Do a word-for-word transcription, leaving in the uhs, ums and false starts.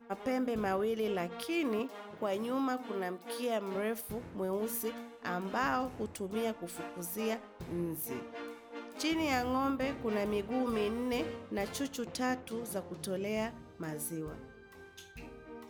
mapembe mawili, lakini kwa nyuma kuna mkia mrefu mweusi ambao hutumia kufukuzia nzi. Chini ya ng'ombe kuna miguu minne na chuchu tatu za kutolea maziwa.